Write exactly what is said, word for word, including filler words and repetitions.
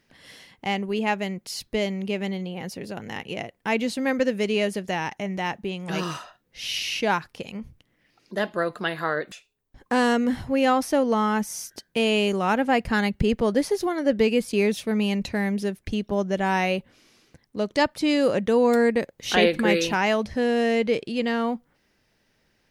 And we haven't been given any answers on that yet. I just remember the videos of that and that being like shocking. That broke my heart. Um, we also lost a lot of iconic people. This is one of the biggest years for me in terms of people that I looked up to, adored, shaped my childhood, you know.